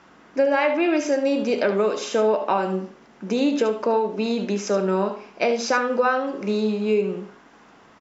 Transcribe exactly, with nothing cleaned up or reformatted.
The library recently did a roadshow on Djoko Wibisono and Shangguan Liuyun